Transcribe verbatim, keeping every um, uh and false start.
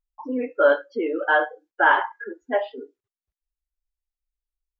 often referred to as bad concessions.